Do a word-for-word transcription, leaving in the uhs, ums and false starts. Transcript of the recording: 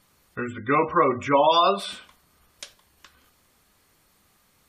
There's the GoPro Jaws.